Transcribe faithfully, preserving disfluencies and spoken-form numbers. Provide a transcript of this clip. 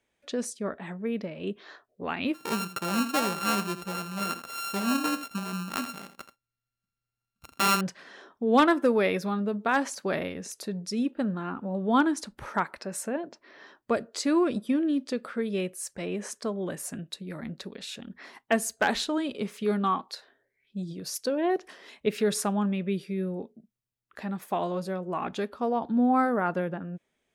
just your everyday life is going to allow you to relate so much more magic. And one of the ways, one of the best ways to deepen that, well, one is to practice it, but two, you need to create space to listen to your intuition, especially if you're not used to it. If you're someone maybe who kind of follows their logic a lot more rather than